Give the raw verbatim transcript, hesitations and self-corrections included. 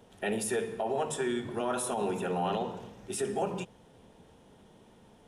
And he said, I want to write a song with you, Lionel. He said, what do you